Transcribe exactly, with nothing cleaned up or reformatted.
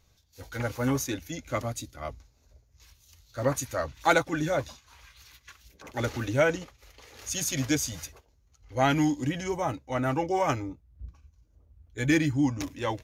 Kama nafanya selfie kabati tabu. Kabati tabu. Ala kulli hali. Ala kulli hali sisi lidesite. Vanu rilio vanu wanandongo wanu ederi hulu ya